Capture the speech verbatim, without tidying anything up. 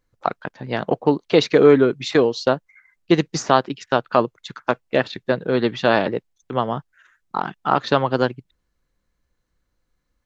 Hakikaten yani okul keşke öyle bir şey olsa. Gidip bir saat iki saat kalıp çıksak gerçekten öyle bir şey hayal etmiştim ama a- akşama kadar